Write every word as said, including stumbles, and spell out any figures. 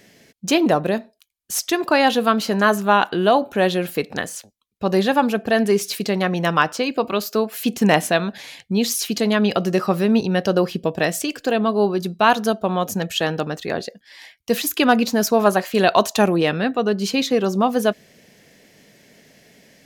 Dzień dobry. Z czym kojarzy Wam się nazwa Low Pressure Fitness? Podejrzewam, że prędzej z ćwiczeniami na macie i po prostu fitnessem, niż z ćwiczeniami oddechowymi i metodą hipopresji, które mogą być bardzo pomocne przy endometriozie. Te wszystkie magiczne słowa za chwilę odczarujemy, bo do dzisiejszej rozmowy za...